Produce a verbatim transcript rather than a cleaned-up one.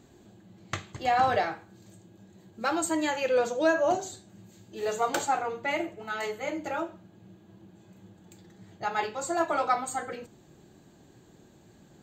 Y ahora vamos a añadir los huevos y los vamos a romper una vez dentro. La mariposa la colocamos al principio.